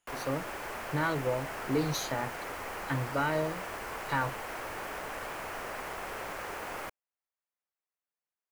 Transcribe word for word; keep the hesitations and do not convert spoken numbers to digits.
Also, Malvo, Linshack, and Bayer have